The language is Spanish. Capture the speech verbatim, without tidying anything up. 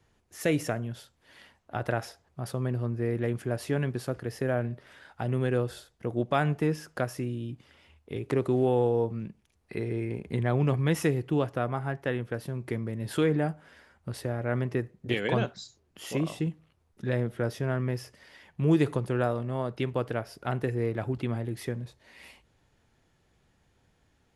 seis años atrás, más o menos, donde la inflación empezó a crecer a, a números preocupantes, casi eh, creo que hubo, mm, eh, en algunos meses estuvo hasta más alta la inflación que en Venezuela, o sea, realmente ¿De descon- veras? sí, Wow. sí, la inflación al mes muy descontrolado, ¿no? Tiempo atrás, antes de las últimas elecciones.